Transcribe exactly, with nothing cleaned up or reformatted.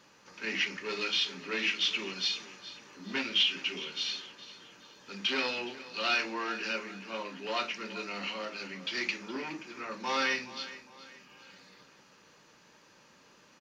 patient with us and gracious to us, minister to us, until thy word, having found lodgment in our heart, having taken root in our minds,